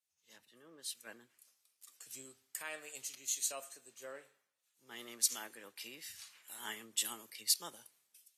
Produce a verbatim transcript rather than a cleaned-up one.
Good afternoon, Mister Brennan. Could you kindly introduce yourself to the jury? My name is Margaret O'Keefe. I am John O'Keefe's mother.